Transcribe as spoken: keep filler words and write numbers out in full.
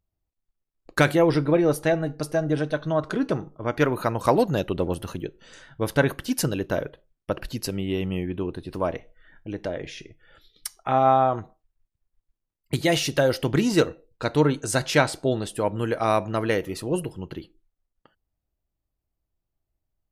Как я уже говорил, постоянно, постоянно держать окно открытым. Во-первых, оно холодное, оттуда воздух идет. Во-вторых, птицы налетают. Под птицами я имею в виду вот эти твари летающие. А я считаю, что бризер, который за час полностью обнуля... обновляет весь воздух внутри,